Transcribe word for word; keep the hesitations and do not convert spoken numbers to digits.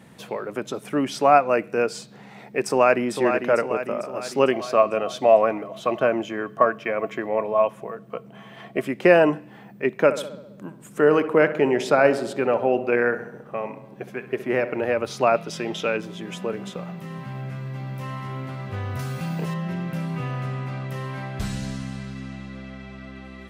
for it. If it's a through slat like this, it's a lot easier a lot to cut it with a, a slitting saw than a small end mill. Sometimes your part geometry won't allow for it, but if you can, it cuts fairly quick, and your size is going to hold there um, if, it, if you happen to have a slat the same size as your slitting saw.